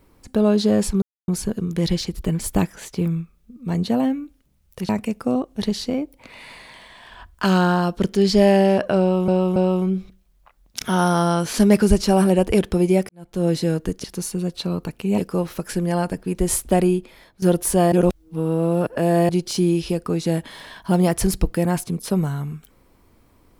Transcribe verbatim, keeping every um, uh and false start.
Bylo, že jsem musela vyřešit ten vztah s tím manželem, takže tak jako řešit. A protože uh, uh, jsem jako začala hledat i odpovědi jak na to, že jo, teď to se začalo taky, jako fakt jsem měla takový ty starý vzorce v rodičích, jakože hlavně ať jsem spokojená s tím, co mám.